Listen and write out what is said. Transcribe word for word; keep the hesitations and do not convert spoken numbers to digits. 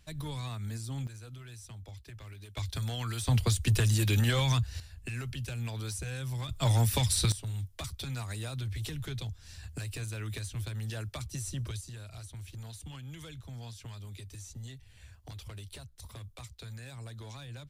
Agora, maison des adolescents portée par le département, le centre hospitalier de Niort, l'hôpital Nord de Sèvres renforce son partenariat depuis quelques temps. La caisse d'allocation familiale participe aussi à son financement. Une nouvelle convention a donc été signée entre les quatre partenaires, l'Agora et la